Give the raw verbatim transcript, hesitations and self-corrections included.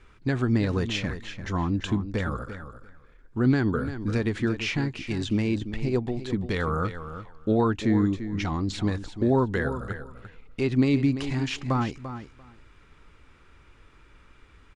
Never mail a check drawn to bearer. Remember that if your check is made payable to bearer or to John Smith or bearer, it may be cashed by